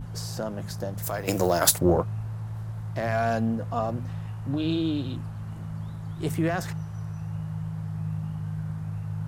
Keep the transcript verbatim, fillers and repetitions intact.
some extent fighting the last war. And um, we, if you ask